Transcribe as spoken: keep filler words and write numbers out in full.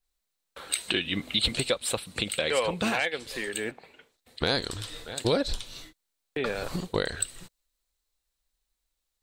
Dude, you you can pick up stuff in pink bags. Yo, come back. Magum's here, dude. Magum? Magum? What? Yeah. Where?